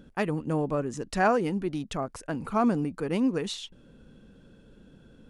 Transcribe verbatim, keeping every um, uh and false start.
I don't know about his Italian, but he talks uncommonly good English.